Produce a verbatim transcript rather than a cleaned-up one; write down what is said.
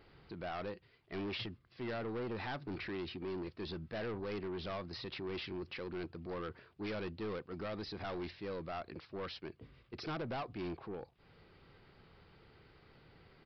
about it, and we should figure out a way to have them treated humanely. If there's a better way to resolve the situation with children at the border, we ought to do it, regardless of how we feel about enforcement. It's not about being cruel.